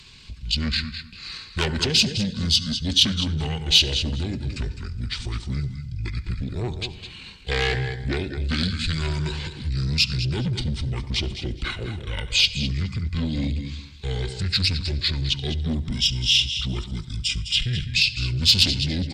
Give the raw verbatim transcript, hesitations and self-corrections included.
Now, what's also cool is, is, let's say you're not a software development company, which frankly, many people aren't. Um, well, they can use another tool from Microsoft called Power Apps, where you can build uh, features and functions of your business directly into Teams. And this is a